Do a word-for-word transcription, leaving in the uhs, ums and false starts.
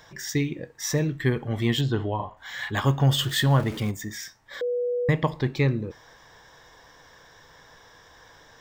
c'est celle qu'on vient juste de voir, la reconstruction avec indice. N'importe quel